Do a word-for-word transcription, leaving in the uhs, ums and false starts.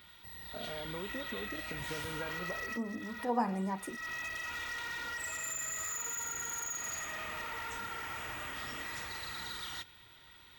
Ờ, nối tiếp, nối tiếp dần dần, dần dần như vậy. Ừm, cơ bản là nhạc thị